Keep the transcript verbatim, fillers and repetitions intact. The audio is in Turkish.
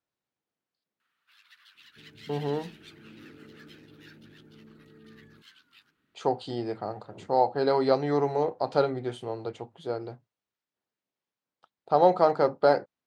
Hı hı. Çok iyiydi kanka, çok. Hele o yanıyorumu atarım videosunu, onun da çok güzeldi. Tamam kanka ben